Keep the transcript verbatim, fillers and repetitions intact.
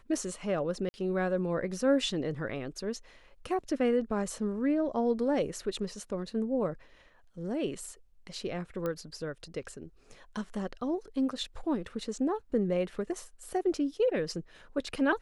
Missus Hale was making rather more exertion in her answers, captivated by some real old lace which Missus Thornton wore. Lace, as she afterwards observed to Dixon, of that old English point which has not been made for this seventy years, and which cannot